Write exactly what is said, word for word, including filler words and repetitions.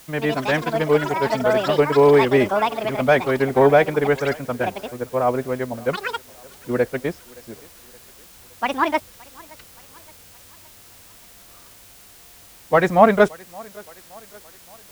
Maybe sometimes it will go in this direction, but it's not going to go away. It will come back, so it will go back in the reverse direction sometimes. So therefore, average value of momentum you would expect is zero. What is more interesting? What is more interesting?